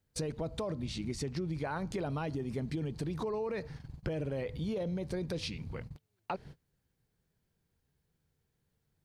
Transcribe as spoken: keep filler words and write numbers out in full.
sei quattordici che si aggiudica anche la maglia di campione tricolore per I M trentacinque.